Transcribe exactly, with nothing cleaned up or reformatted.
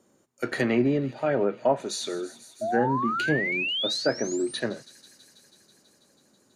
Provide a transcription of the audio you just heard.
A Canadian pilot officer then became a second lieutenant.